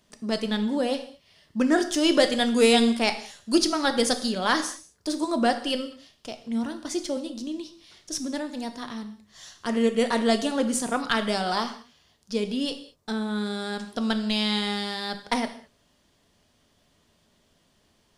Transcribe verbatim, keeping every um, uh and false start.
batinan gue. Bener cuy, batinan gue yang kayak gue cuma ngeliat dia sekilas, terus gue ngebatin kayak ini orang pasti cowoknya gini nih. Terus beneran kenyataan. Ada ada, ada lagi yang lebih serem adalah jadi uh, temennya eh